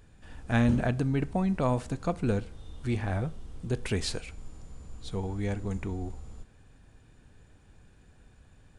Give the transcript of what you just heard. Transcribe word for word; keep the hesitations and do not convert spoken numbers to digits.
And at the midpoint of the coupler we have the tracer. So we are going to